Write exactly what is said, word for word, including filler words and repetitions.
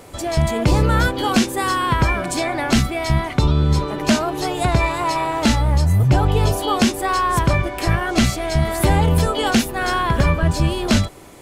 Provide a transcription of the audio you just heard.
Gdzie nie ma końca, gdzie nam wie, tak dobrze jest. Pod okiem słońca spotykamy się, w sercu wiosna prowadzi.